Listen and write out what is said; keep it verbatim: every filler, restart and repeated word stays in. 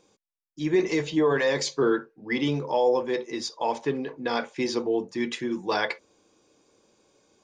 Even if you are an expert, reading all of it is often not feasible due to lack.